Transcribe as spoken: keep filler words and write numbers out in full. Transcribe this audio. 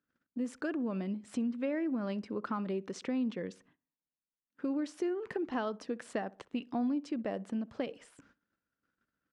This good woman seemed very willing to accommodate the strangers, who were soon compelled to accept the only two beds in the place.